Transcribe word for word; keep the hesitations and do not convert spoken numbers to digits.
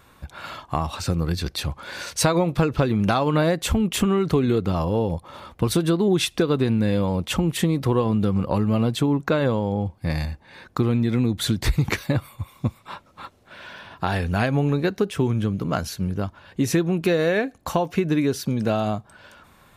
아, 화사 노래 좋죠. 사공팔팔 님, 나훈아의 청춘을 돌려다오. 벌써 저도 오십 대가 됐네요. 청춘이 돌아온다면 얼마나 좋을까요? 예, 그런 일은 없을 테니까요. 아유, 나이 먹는 게 또 좋은 점도 많습니다. 이 세 분께 커피 드리겠습니다.